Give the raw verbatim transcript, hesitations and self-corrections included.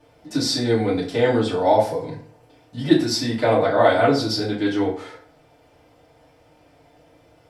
to see them when the cameras are off of them. You get to see kind of like, all right, how does this individual